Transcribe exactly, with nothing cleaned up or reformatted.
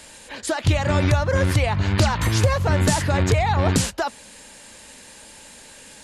Сокирую в руці, то Штефан захотів, то